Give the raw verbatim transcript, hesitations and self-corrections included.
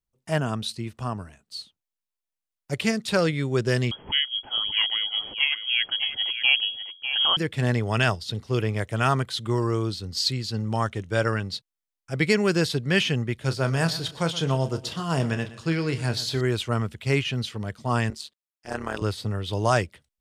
And I'm Steve Pomerantz. I can't tell you with any... Neither can anyone else, including economics gurus and seasoned market veterans. I begin with this admission because I'm asked this question all the time, and it clearly has serious ramifications for my clients and my listeners alike.